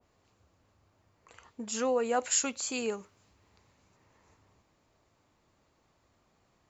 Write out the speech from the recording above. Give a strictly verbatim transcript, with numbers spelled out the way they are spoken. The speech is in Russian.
джой я пошутил